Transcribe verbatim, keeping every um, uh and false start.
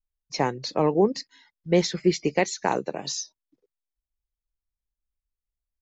mitjans, alguns més sofisticats que altres.